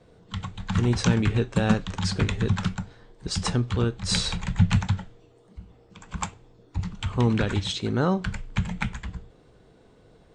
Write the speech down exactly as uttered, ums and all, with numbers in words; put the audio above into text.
Anytime you hit that, it's going to hit this template home dot H T M L.